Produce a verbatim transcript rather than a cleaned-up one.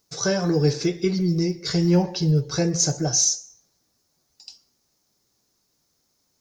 Son frère l'aurait fait éliminer craignant qu'il ne prenne sa place.